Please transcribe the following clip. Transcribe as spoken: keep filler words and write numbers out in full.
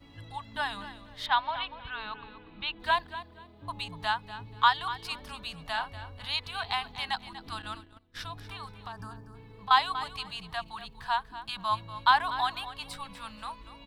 উড্ডয়ন, সামরিক প্রয়োগ, বিজ্ঞান ও বিদ্যা, আলোকচিত্রবিদ্যা, রেডিও অ্যান্টেনা উত্তোলন, শক্তি উৎপাদন, বায়ুগতিবিদ্যা পরীক্ষা এবং আরও অনেক কিছুর জন্য